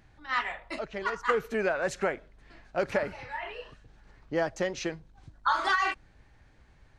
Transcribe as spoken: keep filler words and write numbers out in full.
Matter. Okay, let's both do that. That's great. Okay. Okay, ready? Yeah, attention. I'll guide